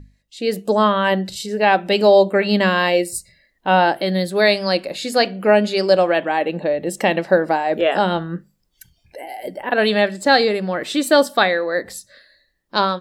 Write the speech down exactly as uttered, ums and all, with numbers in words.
She is blonde. She's got big old green eyes. Uh, and is wearing like, she's like grungy Little Red Riding Hood is kind of her vibe. Yeah. Um, I don't even have to tell you anymore. She sells fireworks. Um,